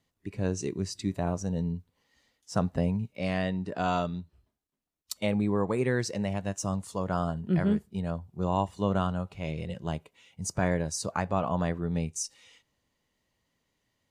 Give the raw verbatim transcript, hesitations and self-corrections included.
because it was two thousand and something, and um, and we were waiters, and they had that song "Float On." Mm-hmm. Every, you know, we'll all float on, okay, and it like inspired us. So I bought all my roommates